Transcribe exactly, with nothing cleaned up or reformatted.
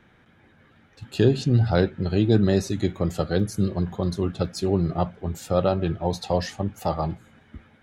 Die Kirchen halten regelmäßige Konferenzen und Konsultationen ab und fördern den Austausch von Pfarrern.